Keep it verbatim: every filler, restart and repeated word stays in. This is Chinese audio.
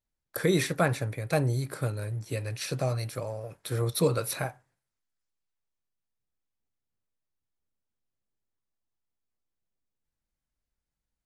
可以是半成品，但你可能也能吃到那种就是做的菜。